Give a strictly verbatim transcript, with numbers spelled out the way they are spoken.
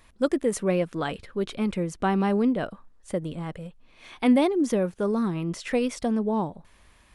"Look at this ray of light which enters by my window," said the abbé, "and then observe the lines traced on the wall.